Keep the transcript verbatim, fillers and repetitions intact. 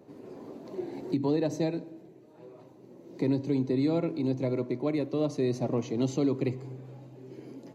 y poder hacer que nuestro interior y nuestra agropecuaria toda se desarrolle, no solo crezca.